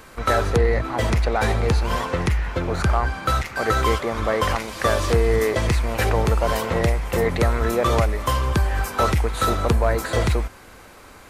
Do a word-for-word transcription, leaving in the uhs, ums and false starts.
कैसे हम चलाएंगे इसमें उसका, और एक के टी एम बाइक हम कैसे इसमें इंस्टॉल करेंगे, के टी एम रियल वाली, और कुछ सुपर बाइक्स और सुपर